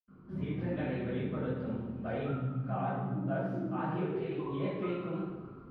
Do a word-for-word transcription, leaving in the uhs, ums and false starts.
சீற்றங்களை வெளிப்படுத்தும் bike, car, bus ஆகியவற்றில் இயற்கைக்கும்